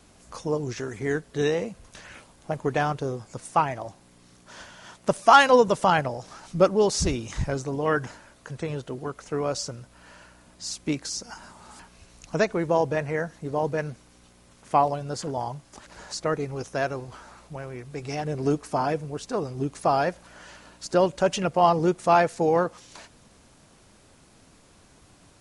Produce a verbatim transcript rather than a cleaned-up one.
closure here today. I think we're down to the final. The final of the final. But we'll see as the Lord continues to work through us and speaks. I think we've all been here. You've all been following this along. Starting with that of when we began in Luke five, and we're still in Luke five. Still touching upon Luke five four.